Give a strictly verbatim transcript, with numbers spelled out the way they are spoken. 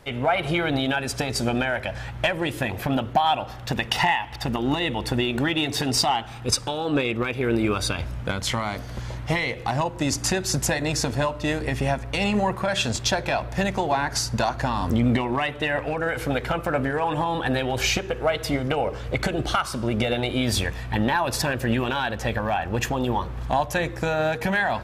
Right here in the United States of America. Everything from the bottle to the cap to the label to the ingredients inside, it's all made right here in the U S A. That's right. Hey, I hope these tips and techniques have helped you. If you have any more questions, check out pinnacle wax dot com. You can go right there, order it from the comfort of your own home, and they will ship it right to your door. It couldn't possibly get any easier. And now it's time for you and I to take a ride. Which one you want? I'll take the Camaro.